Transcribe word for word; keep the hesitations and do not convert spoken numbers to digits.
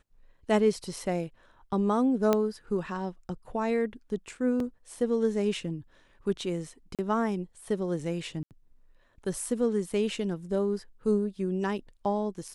That is to say, among those who have acquired the true civilization, which is divine civilization, the civilization of those who unite all the